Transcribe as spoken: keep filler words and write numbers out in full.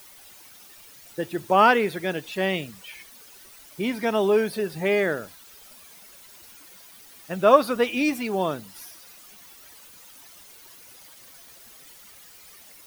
that your bodies are going to change. He's going to lose his hair. And those are the easy ones.